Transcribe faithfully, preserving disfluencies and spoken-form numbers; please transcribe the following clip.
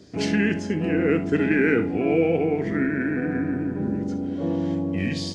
Чуть не тревожит.